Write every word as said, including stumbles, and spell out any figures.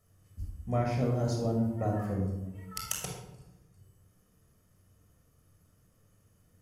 Marshall has one platform.